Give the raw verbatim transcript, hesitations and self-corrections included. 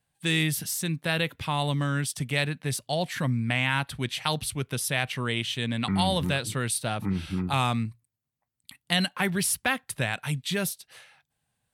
these synthetic polymers to get it this ultra matte, which helps with the saturation and mm-hmm. all of that sort of stuff. Mm-hmm. Um, and I respect that. I just,